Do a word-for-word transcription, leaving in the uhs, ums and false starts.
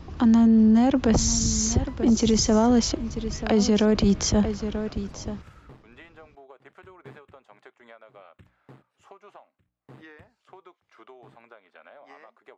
Она Нербес интересовалась озеро Рица. 소득 주도 성장이잖아요. 아마 그게